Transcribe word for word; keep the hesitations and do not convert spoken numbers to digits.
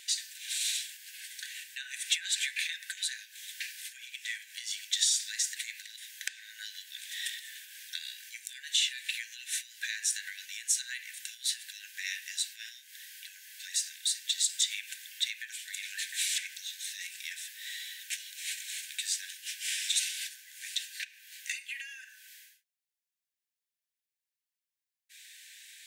Now, if just your cap goes out, what you can do is you can just slice the tape off, put on another one. Uh, you want to check your little foam pads that are on the inside. If those have gone bad as well, you want to replace those and just tape tape it over. You don't have to tape the whole thing if, um, because that'll just work right to it. And you're done.